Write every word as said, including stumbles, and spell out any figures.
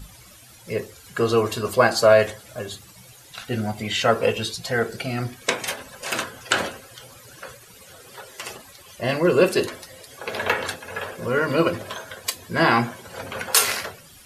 it goes over to the flat side. I just didn't want these sharp edges to tear up the cam. And we're lifted. We're moving. Now,